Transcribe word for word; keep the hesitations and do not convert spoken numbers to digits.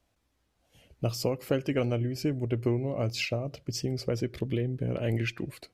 Nach sorgfältiger Analyse wurde Bruno als Schad- beziehungsweise Problembär eingestuft.